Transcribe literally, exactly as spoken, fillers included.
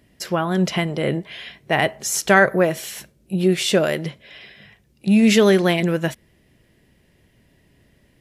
It's well-intended that start with you should usually land with a